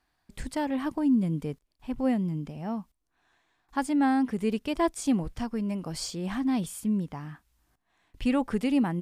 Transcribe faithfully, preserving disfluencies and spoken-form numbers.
투자를 하고 있는 듯 해보였는데요. 하지만 그들이 깨닫지 못하고 있는 것이 하나 있습니다. 비록 그들이 만든